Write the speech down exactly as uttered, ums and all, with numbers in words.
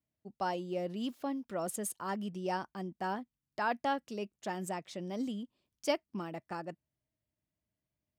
ರೂಪಾಯಿಯ refund process ಆಗಿದೆಯಾ ಅಂತ ಟಾಟಾಕ್ಲಿಕ್ ಟ್ರಾನ್ಸಾಕ್ಷನ್ನಲ್ಲಿ ಚೆಕ್ ಮಾಡಕ್ಕಾಗತ್ತಾ?